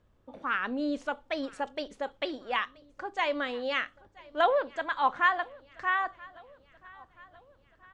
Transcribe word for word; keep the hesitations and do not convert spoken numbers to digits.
ขวามีสติสติสติอ่ะเข้าใจไหมอ่ะแล้วจะมาออกค่าแล้วค่า